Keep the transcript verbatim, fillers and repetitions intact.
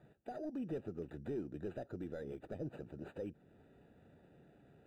That will be difficult to do because that could be very expensive for the state.